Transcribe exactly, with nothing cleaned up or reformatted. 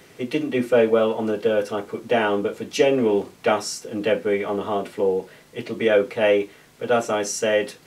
It didn't do very well on the dirt I put down, but for general dust and debris on a hard floor it'll be okay. But as I said,